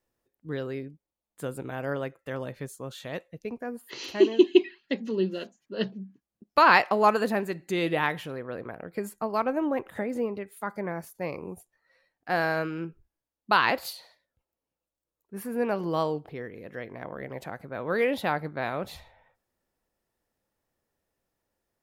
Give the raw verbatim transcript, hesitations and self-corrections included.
really doesn't matter. Like their life is still shit. I think that's kind of. I believe that's the. But a lot of the times it did actually really matter because a lot of them went crazy and did fucking ass things. Um, but this isn't a lull period right now. We're going to talk about. We're going to talk about